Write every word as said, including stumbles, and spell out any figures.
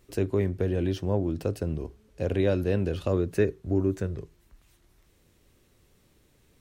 Atzeko inperialismoa bultzatzen du, herrialdeen desjabetze burutzen du.